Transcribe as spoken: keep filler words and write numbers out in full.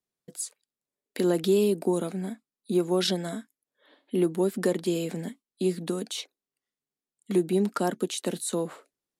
Пелагея Егоровна, его жена, Любовь Гордеевна, их дочь, Любим Карпыч Торцов,